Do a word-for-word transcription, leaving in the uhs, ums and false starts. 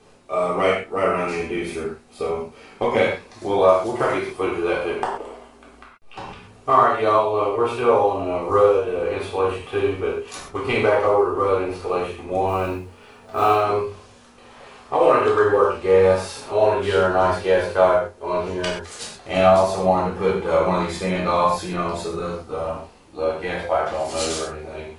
uh, right right around the inducer. So okay, we'll uh, we'll try to get some footage of that too. Alright y'all, uh, we're still on uh, R U D uh, installation two, but we came back over to R U D installation one. Um, I wanted to rework the gas. I wanted to get our nice gas cock on here, and I also wanted to put uh, one of these standoffs, you know, so that the, the gas pipe don't move or anything.